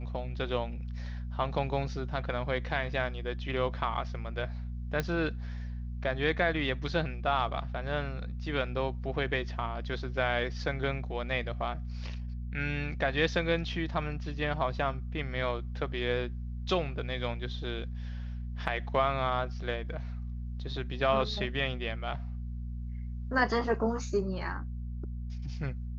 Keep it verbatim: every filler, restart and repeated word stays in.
空这种航空公司，他可能会看一下你的居留卡什么的，但是感觉概率也不是很大吧，反正基本都不会被查，就是在申根国内的话，嗯，感觉申根区他们之间好像并没有特别重的那种就是海关啊之类的，就是比较随便一点吧。那真是恭喜你啊。